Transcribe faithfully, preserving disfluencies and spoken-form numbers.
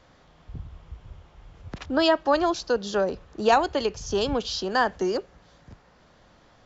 ну я понял что джой я вот алексей мужчина а ты